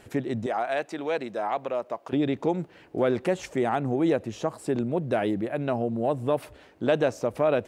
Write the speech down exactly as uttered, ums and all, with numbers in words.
في الادعاءات الواردة عبر تقريركم والكشف عن هوية الشخص المدعي بأنه موظف لدى السفارة